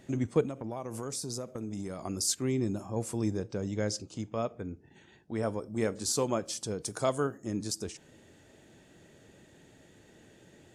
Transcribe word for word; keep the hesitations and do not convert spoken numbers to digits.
going to be putting up a lot of verses up on the uh, on the screen, and hopefully that uh, you guys can keep up. And we have we have just so much to, to cover in just a